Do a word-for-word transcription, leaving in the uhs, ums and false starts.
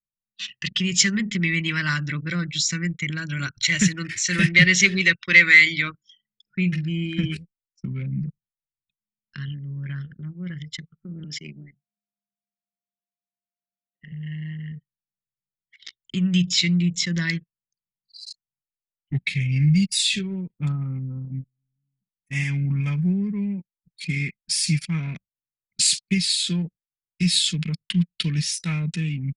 Perché inizialmente mi veniva ladro, però giustamente il ladro la cioè se non se non viene seguito è pure meglio. Quindi Stupendo. allora, lavora se c'è qualcuno che lo segue. Ehm, indizio, indizio dai. Ok, indizio uh, è un lavoro che si fa spesso e soprattutto l'estate in